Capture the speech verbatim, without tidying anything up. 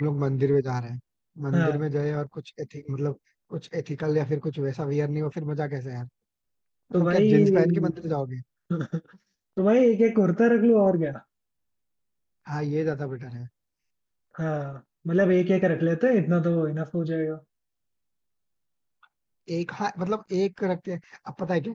लोग मंदिर में जा रहे हैं, मंदिर हाँ। में जाए और कुछ एथिक मतलब कुछ एथिकल या फिर कुछ वैसा वियर नहीं हो, फिर मजा कैसे यार? तो तो क्या जींस पहन के भाई मंदिर जाओगे? तो भाई एक एक कुर्ता रख लो और क्या। हाँ ये ज्यादा बेटर है। हाँ मतलब एक एक रख लेते हैं, इतना तो इनफ हो जाएगा। एक हाँ मतलब एक रखते हैं। अब पता है क्या,